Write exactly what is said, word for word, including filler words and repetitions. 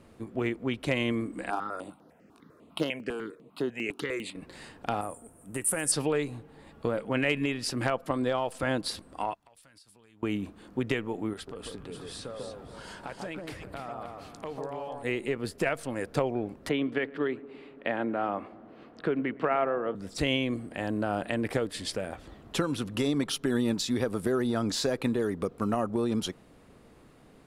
we we came uh, came to to the occasion. Uh, defensively, when they needed some help from the offense, offensively we we did what we were supposed to do. So I think uh, overall it, it was definitely a total team victory, and uh, couldn't be prouder of the team and uh, and the coaching staff. In terms of game experience, you have a very young secondary, but Bernard Williams